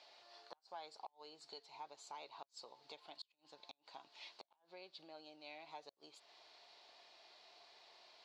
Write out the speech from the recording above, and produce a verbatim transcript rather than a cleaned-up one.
That's why it's always good to have a side hustle, different streams of income. The average millionaire has at least